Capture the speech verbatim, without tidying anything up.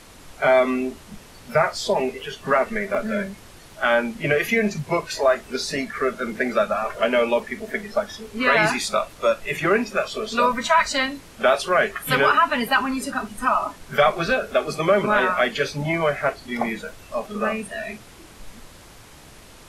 Um, that song, it just grabbed me that day. Mm. And, you know, if you're into books like The Secret and things like that, I know a lot of people think it's like some yeah. crazy stuff, but if you're into that sort of stuff... Law of Attraction. That's right. So you what know, happened? Is that when you took up guitar? That was it. That was the moment. Wow. I, I just knew I had to do music after Amazing. that. Amazing.